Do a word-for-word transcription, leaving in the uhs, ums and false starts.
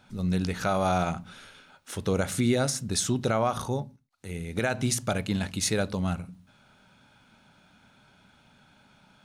donde él dejaba fotografías de su trabajo eh, gratis para quien las quisiera tomar.